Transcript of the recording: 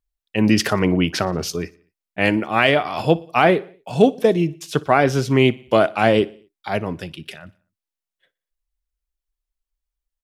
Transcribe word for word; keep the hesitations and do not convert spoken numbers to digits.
in these coming weeks, honestly. And I hope I hope that he surprises me, but I I don't think he can.